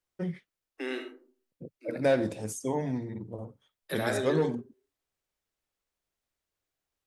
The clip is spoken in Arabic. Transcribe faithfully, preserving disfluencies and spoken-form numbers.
امم. أجنبي تحسهم العيال بالنسبة اللي لهم.